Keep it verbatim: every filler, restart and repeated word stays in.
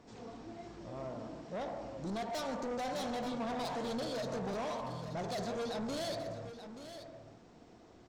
Ha? Binatang tunggangan Nabi Muhammad tadi ni iaitu buraq, malaikat Jibril ambil